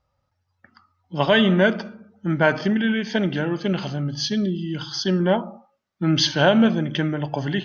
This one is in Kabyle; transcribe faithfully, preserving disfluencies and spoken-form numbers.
Dɣa yenna-d, mbeɛd timlilit taneggarut i nexdem d sin n yixṣimen-a, nemsefham ad nkemmel qbel-ik.